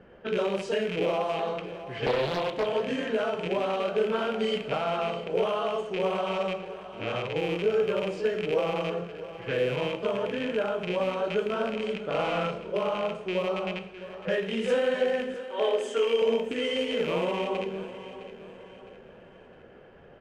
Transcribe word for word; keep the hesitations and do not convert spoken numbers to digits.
Dans ces bois, j'ai entendu la voix de mamie par trois fois. Là-haut dans ces bois, j'ai entendu la voix de mamie par trois fois. Elle disait en soupirant,